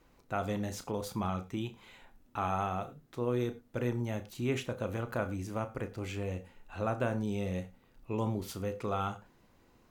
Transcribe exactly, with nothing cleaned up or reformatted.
tá Venesklos Malty. A to je pre mňa tiež taká veľká výzva, pretože hľadanie lomu svetla